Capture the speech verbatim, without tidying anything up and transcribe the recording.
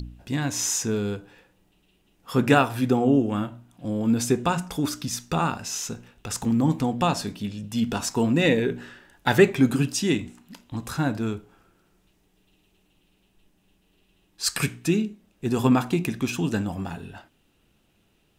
bien ce regard vu d'en haut, hein, on ne sait pas trop ce qui se passe, parce qu'on n'entend pas ce qu'il dit, parce qu'on est avec le grutier, en train de scruter et de remarquer quelque chose d'anormal.